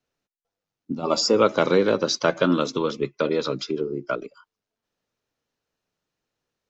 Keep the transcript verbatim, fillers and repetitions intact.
De la seva carrera destaquen les dues victòries al Giro d'Itàlia.